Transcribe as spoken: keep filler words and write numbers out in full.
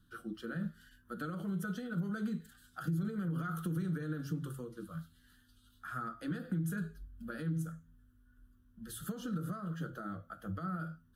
האיכות שלהם, ואתה לא יכול מצד שני לבוא ולהגיד, החיסונים הם רק טובים ואין להם שום תופעות לבד. האמת נמצאת באמצע. בסופו של דבר, כשאתה אתה בא